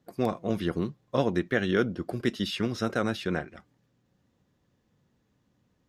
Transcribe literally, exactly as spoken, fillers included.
mois environ hors des périodes de compétitions internationales.